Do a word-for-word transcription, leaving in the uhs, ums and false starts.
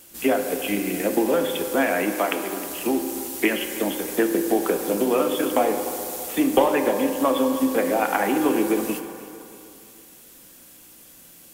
de, de ambulâncias, né? Aí para o Rio Grande do Sul, penso que são setenta e poucas ambulâncias, mas simbolicamente nós vamos entregar aí no Rio Grande do Sul